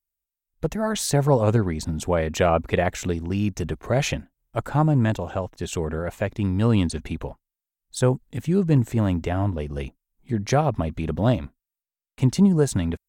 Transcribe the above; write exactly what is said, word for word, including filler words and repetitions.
But there are several other reasons why a job could actually lead to depression, a common mental health disorder affecting millions of people. So if you have been feeling down lately, your job might be to blame. Continue listening to